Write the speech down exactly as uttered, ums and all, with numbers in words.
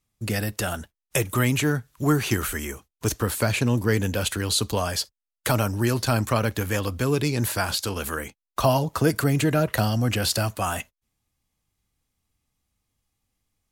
get it done. At Grainger, we're here for you with professional-grade industrial supplies. Count on real-time product availability and fast delivery. Call, click Grainger dot com, or just stop by.